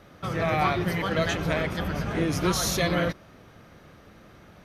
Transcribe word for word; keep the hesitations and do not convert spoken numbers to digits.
Uh, premium production pack is this center.